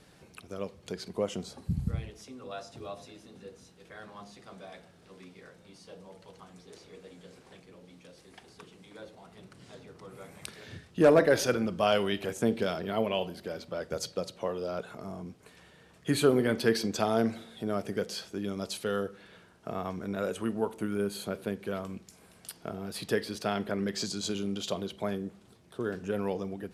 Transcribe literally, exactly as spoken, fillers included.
That'll take some questions. Brian, it's seen the last two off seasons that if Aaron wants to come back, he'll be here. He said multiple times this year that he doesn't think it'll be just his decision. Do you guys want him as your quarterback next year? Yeah, like I said in the bye week, I think uh, you know I want all these guys back. That's that's part of that. Um, he's certainly going to take some time. You know, I think that's you know that's fair. Um, and as we work through this, I think um, uh, as he takes his time, kind of makes his decision just on his playing career in general, then we'll get